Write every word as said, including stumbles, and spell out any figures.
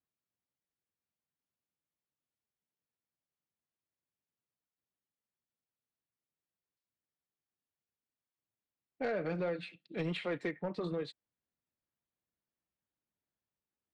É, é verdade. A gente vai ter quantas noites?